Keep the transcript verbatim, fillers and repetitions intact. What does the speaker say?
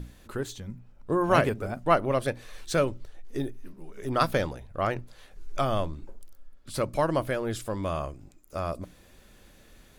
Christian. Right. I get that. Right. What I'm saying. So in, in my family, right? Um, so part of my family is from uh, uh,